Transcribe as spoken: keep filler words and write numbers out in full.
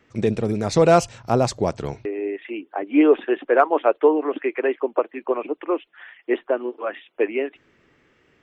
dentro de unas horas a las cuatro. Eh, sí, allí os esperamos a todos los que queráis compartir con nosotros esta nueva experiencia.